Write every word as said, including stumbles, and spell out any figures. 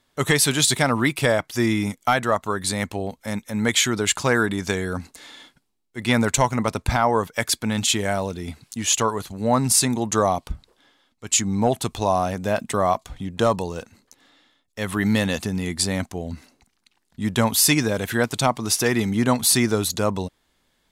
Okay, so just to kind of recap the eyedropper example and, and make sure there's clarity there. Again, they're talking about the power of exponentiality. You start with one single drop, but you multiply that drop, you double it every minute in the example. You don't see that. If you're at the top of the stadium, you don't see those doubling.